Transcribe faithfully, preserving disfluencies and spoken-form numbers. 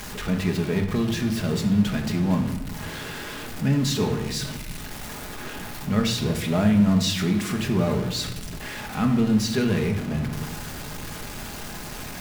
twentieth of April two thousand twenty-one. Main stories. Nurse left lying on street for two hours. Ambulance delay meant